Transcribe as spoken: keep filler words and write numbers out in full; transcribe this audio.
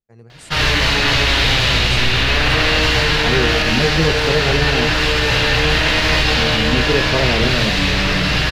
يعني باحس إن هو لأ يعني أيوه، الناس دي باتفرّج عليها يعني الناس دي باتفرّج عليها يعني